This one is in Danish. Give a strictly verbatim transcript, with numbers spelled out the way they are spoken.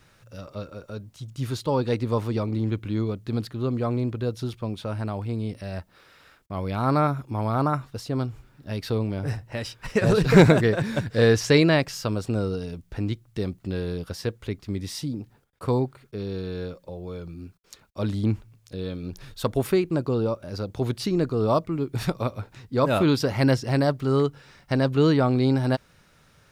Og, og, og de, de forstår ikke rigtig, hvorfor Yung Lean vil blive. Og det, man skal vide om Yung Lean på det her tidspunkt, så er han afhængig af marijuana. Marijuana, hvad siger man? Jeg er ikke så ung mere. Hash. Hash. Okay. Uh, Xanax, som er sådan noget uh, panikdæmpende, receptpligtig medicin. Coke uh, og, um, og lean. Um, så profeten er gået i, altså profetien er gået i, oplø- i opfyldelse. Ja. Han, er, han er blevet, han er blevet Yung Lean. Han er